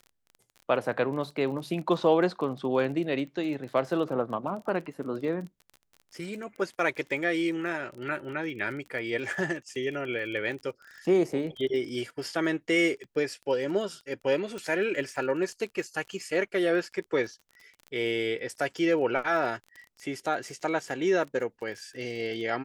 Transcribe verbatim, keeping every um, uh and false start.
para sacar unos, ¿qué? Unos cinco sobres con su buen dinerito y rifárselos a las mamás para que se los lleven. Sí, no, pues para que tenga ahí una, una, una dinámica y el, sí, ¿no? el, el evento. Sí, sí. Y, y justamente, pues podemos, eh, podemos usar el, el salón este que está aquí cerca, ya ves que pues eh, está aquí de volada. Sí está, sí está la salida, pero pues eh, llegamos